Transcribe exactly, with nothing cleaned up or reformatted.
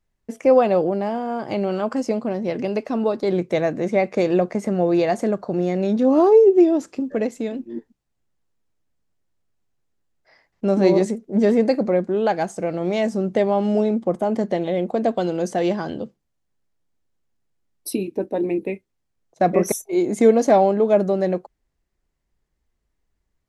Es que bueno, una, en una ocasión conocí a alguien de Camboya y literal decía que lo que se moviera se lo comían y yo, ay Dios, qué impresión. No sé, yo, sí- yo siento que por ejemplo la gastronomía es un tema muy importante a tener en cuenta cuando uno está viajando. Sí, totalmente. O sea, porque Es, si, si uno se va a un lugar donde no